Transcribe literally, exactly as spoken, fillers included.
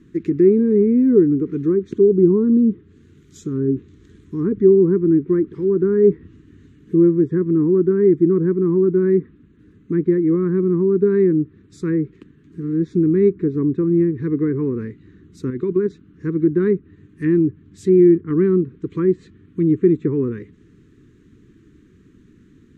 the Kadena here, and I've got the Drake store behind me. So I hope you're all having a great holiday. Whoever's having a holiday, if you're not having a holiday, make out you are having a holiday and say, uh, listen to me, because I'm telling you, have a great holiday. So God bless, have a good day, and see you around the place when you finish your holiday.